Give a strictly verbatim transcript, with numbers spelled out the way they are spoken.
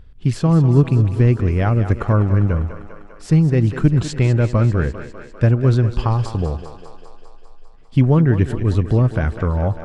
He saw him looking vaguely out of the car window, saying that he couldn't stand up under it, that it was impossible. He wondered if it was a bluff after all.